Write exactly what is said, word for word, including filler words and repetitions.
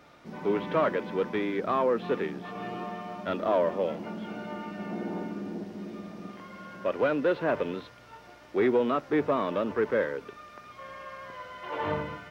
whose targets would be our cities and our homes. But when this happens, we will not be found unprepared.